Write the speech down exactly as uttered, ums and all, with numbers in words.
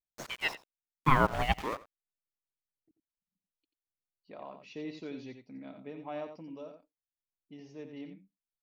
Ya bir şey söyleyecektim ya. Benim hayatımda izlediğim